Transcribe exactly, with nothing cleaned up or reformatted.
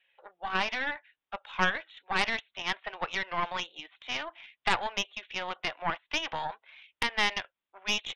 wider apart, wider stance than what you're normally used to. That will make you feel a bit more stable. And then reach